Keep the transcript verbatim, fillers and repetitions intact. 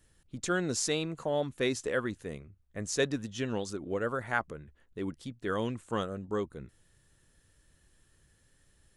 He turned the same calm face to everything and said to the generals that whatever happened, they would keep their own front unbroken.